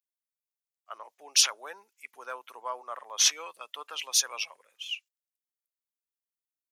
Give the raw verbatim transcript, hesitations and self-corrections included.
En el punt següent hi podeu trobar una relació de totes les seves obres.